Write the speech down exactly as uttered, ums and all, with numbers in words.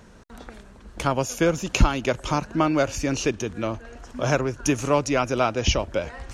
Cafodd ffyrdd eu caig ar Parc Manwerthu yn Llandudno oherwydd difrod i adeiladau siopau.